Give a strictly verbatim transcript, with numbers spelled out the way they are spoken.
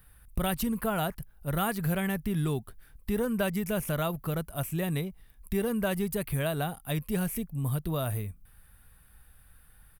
प्राचीन काळात राजघराण्यातील लोक तिरंदाजीचा सराव करत असल्याने तिरंदाजीच्या खेळाला ऐतिहासिक महत्त्व आहे.